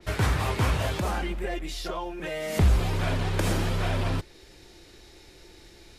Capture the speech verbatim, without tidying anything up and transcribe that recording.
I want that body, baby, show me.